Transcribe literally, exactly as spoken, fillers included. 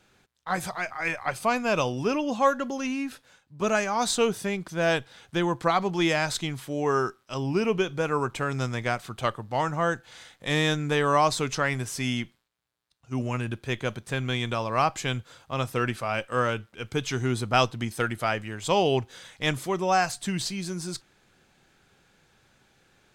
I, I I find that a little hard to believe, but I also think that they were probably asking for a little bit better return than they got for Tucker Barnhart, and they were also trying to see who wanted to pick up a ten million dollars option on a thirty-five or a, a pitcher who's about to be thirty-five years old, and for the last two seasons is